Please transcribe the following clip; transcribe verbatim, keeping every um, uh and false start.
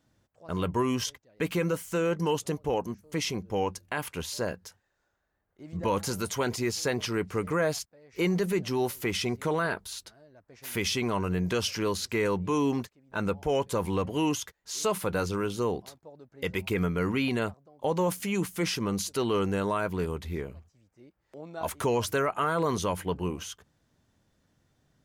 and Lebrusk became the third most important fishing port after Sète. But as the twentieth century progressed, individual fishing collapsed. Fishing on an industrial scale boomed, and the port of Lebrusk suffered as a result. It became a marina, although a few fishermen still earn their livelihood here. Of course, there are islands off Lebrusk.